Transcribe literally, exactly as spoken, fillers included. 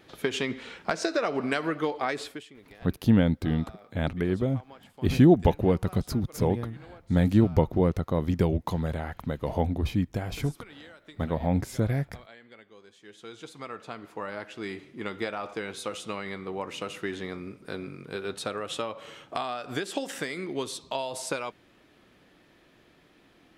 fishing. I said that I would never go ice fishing again. Hogy kimentünk Erdélybe, és jobbak voltak a cuccok, meg jobbak voltak a videókamerák, meg a hangosítások, meg a hangszerek. So it's just a matter of time before I actually, you know, get out there and start snowing and the water starts freezing and and et cetera. So uh, this whole thing was all set up.